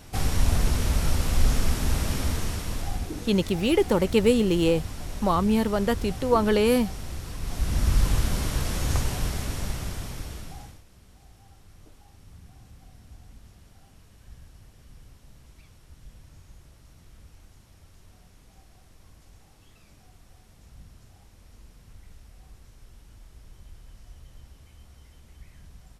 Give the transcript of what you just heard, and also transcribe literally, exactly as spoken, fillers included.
இன்னைக்கு வீடு துடைக்கவே இல்லையே, மாமியார் வந்தா திட்டுவாங்களே.